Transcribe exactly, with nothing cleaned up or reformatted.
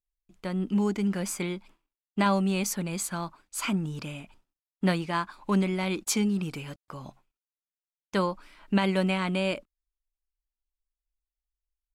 했던 모든 것을 나오미의 손에서 산 일에 너희가 오늘날 증인이 되었고, 또 말론의 아내